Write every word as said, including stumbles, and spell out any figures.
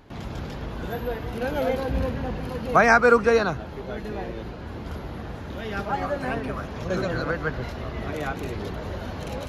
भाई यहाँ पे रुक जाइए ना। बैठ बैठ